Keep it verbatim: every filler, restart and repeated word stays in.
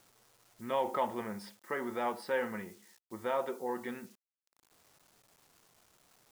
No compliments. Pray without ceremony, without the organ.